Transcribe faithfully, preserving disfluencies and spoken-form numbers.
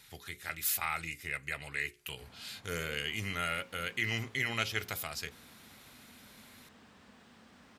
epoche califfali che abbiamo letto eh, in, eh, in, un, in una certa fase.